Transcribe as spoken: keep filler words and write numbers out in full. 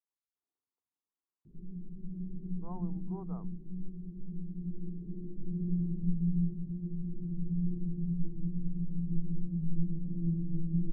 С Новым годом!